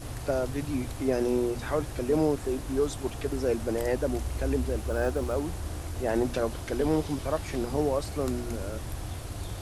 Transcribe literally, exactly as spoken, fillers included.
انت فيديو يعني تحاول تكلمه تلاقيه بيظبط كده زي البني ادم وبيتكلم زي البني ادم قوي. يعني انت لو بتكلمه ممكن متعرفش ان هو اصلا